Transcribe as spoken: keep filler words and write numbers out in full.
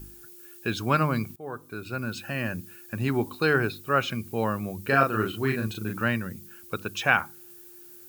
His winnowing fork is in his hand, and he will clear his threshing floor and will gather his wheat into the granary, but the chaff